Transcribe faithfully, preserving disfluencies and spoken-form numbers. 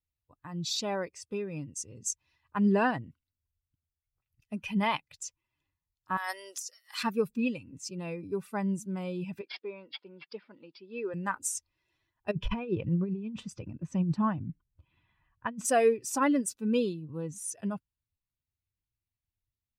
and share experiences and learn and connect and have your feelings. You know, your friends may have experienced things differently to you, and that's okay and really interesting at the same time. And so silence for me was an op-